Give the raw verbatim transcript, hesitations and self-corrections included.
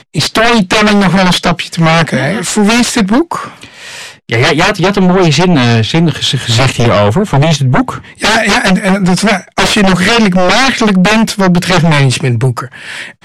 in storytelling nog wel een stapje te maken heeft. Voor wie is dit boek? Ja, ja je, had, je had een mooie zin, uh, zin gezegd hierover. Voor wie is het boek? Ja, ja en, en dat, als je nog redelijk maagdelijk bent wat betreft managementboeken.